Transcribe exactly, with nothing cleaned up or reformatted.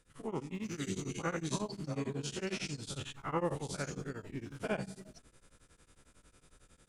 For users of Microsoft administration, such powerful secondary effect